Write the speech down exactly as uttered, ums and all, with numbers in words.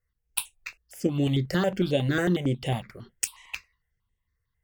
Thumuni tatu za nane ni tatu.